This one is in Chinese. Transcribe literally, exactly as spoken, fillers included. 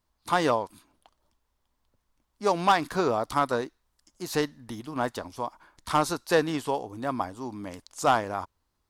他有用麦克啊他的一些理论来讲说，他是建议说我们要买入美债啦，